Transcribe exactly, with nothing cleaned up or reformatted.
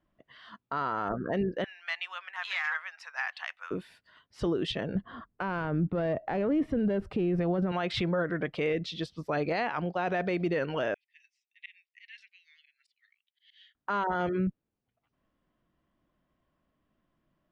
Um, and, and many women have yeah. been driven to that type of solution. Um, but at least in this case, it wasn't like she murdered a kid. She just was like, yeah, I'm glad that baby didn't live. It, didn't, it doesn't belong in this world. Um,